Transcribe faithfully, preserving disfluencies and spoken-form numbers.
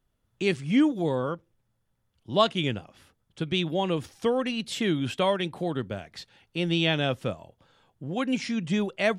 if you were lucky enough to be one of thirty-two starting quarterbacks in the N F L, wouldn't you do everything